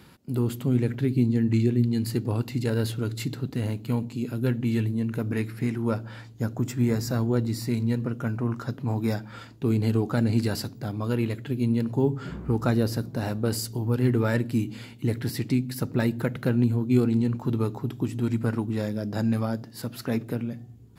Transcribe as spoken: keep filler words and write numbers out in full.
दोस्तों, electric engine diesel engine से बहुत ही ज़्यादा सुरक्षित होते हैं, क्योंकि अगर डीजल इंजन का ब्रेक फेल हुआ या कुछ भी ऐसा हुआ जिससे इंजन पर कंट्रोल ख़त्म हो गया तो इन्हें रोका नहीं जा सकता। मगर इलेक्ट्रिक इंजन को रोका जा सकता है। बस ओवरहेड वायर की इलेक्ट्रिसिटी सप्लाई कट करनी होगी और इंजन खुद ब खुद कुछ दूरी पर रुक जाएगा। धन्यवाद। सब्सक्राइब कर लें।